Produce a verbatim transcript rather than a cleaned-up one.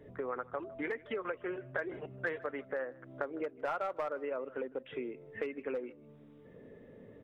வணக்கம். இலக்கிய உலகில் தனி முத்திரை பதித்த கவிஞர் தாரா பாரதி அவர்களை பற்றி செய்திகளை